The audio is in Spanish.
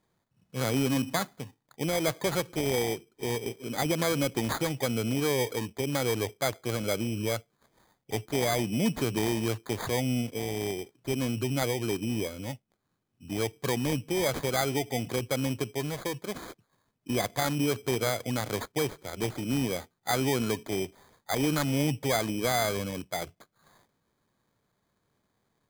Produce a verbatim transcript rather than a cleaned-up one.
ahí en el pasto. Una de las cosas que eh, ha llamado mi atención cuando miro el tema de los pactos en la Biblia es que hay muchos de ellos que son eh, tienen de una doble vía, ¿no? Dios promete hacer algo concretamente por nosotros y a cambio espera una respuesta definida, algo en lo que hay una mutualidad en el pacto.